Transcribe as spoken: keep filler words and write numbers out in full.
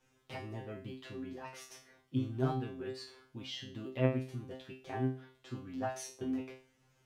can never be too relaxed. In other words, we should do everything that we can to relax the neck